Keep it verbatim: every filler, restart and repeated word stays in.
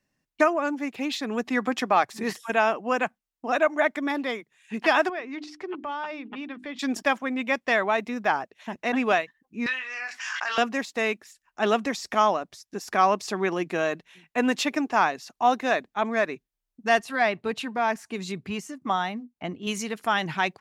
Go on vacation with your ButcherBox is what uh, what uh, what I'm recommending. Yeah, other way, you're just going to buy meat and fish and stuff when you get there. Why do that? Anyway, you, I love their steaks. I love their scallops. The scallops are really good. And the chicken thighs, all good. I'm ready. That's right. ButcherBox gives you peace of mind and easy to find high